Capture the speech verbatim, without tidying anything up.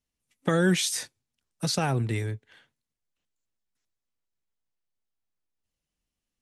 First, Asylum Demon.